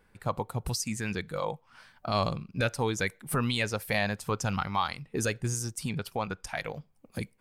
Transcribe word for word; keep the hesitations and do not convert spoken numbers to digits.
a couple couple seasons ago. Um, that's always like, for me as a fan, it's what's on my mind is like, this is a team that's won the title. Like